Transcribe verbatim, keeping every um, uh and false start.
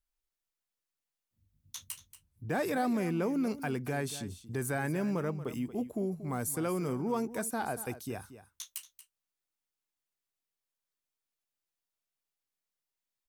Da'ira mai launin algashi da zanen murabba'i uku masu launin ruwan ƙasa a tsakiya.